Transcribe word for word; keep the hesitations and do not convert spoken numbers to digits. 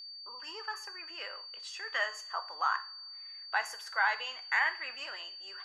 leave us a review. It sure does help a lot. By subscribing and reviewing, you